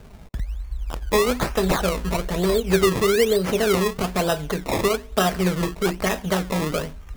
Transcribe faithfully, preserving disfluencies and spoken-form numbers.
Una extensió del canell dirigint-lo lleugerament cap a l'abducció per l'obliqüitat del tendó.